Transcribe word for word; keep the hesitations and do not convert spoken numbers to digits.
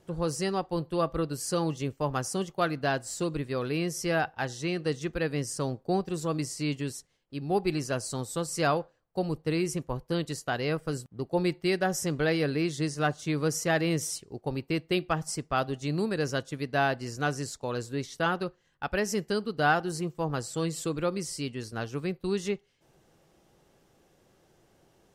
Roseno apontou a produção de informação de qualidade sobre violência, agenda de prevenção contra os homicídios e mobilização social como três importantes tarefas do Comitê da Assembleia Legislativa Cearense. O comitê tem participado de inúmeras atividades nas escolas do Estado, apresentando dados e informações sobre homicídios na juventude